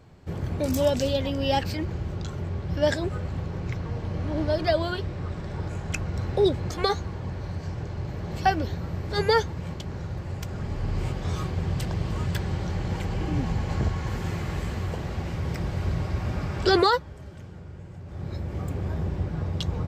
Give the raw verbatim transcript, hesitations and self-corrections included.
And will there be any reaction? You reckon? We'll go there, will we? Oh, come on. Show me. Come on. Come on.